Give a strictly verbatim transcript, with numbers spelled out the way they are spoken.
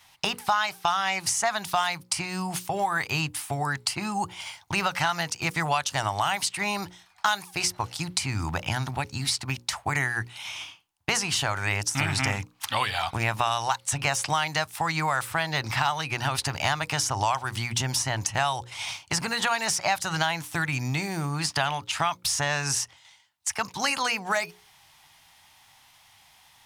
eight five five, seven five two, four eight four two. Leave a comment if you're watching on the live stream on Facebook, YouTube, and what used to be Twitter. Busy show today. It's Thursday. Mm-hmm. Oh, yeah. We have uh, lots of guests lined up for you. Our friend and colleague and host of Amicus, the Law Review, Jim Santel, is going to join us after the nine thirty news. Donald Trump says it's completely reg-